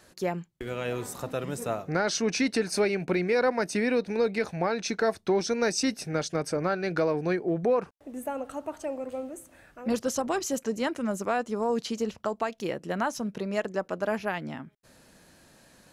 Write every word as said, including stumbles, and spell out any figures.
Наш учитель своим примером мотивирует многих мальчиков тоже носить наш национальный головной убор. Между собой все студенты называют его учитель в колпаке. Для нас он пример для подражания.